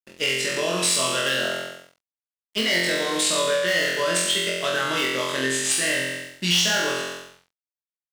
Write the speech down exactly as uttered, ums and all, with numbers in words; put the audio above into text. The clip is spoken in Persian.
اعتبار و سابقه دارن. این اعتبار و سابقه باعث میشه که آدمای داخل سیستم بیشتر با